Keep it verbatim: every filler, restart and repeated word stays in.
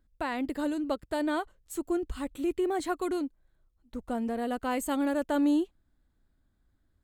Pant घालून बघताना चुकून फाटली ती माझ्याकडून. दुकानदाराला काय सांगणार आता मी?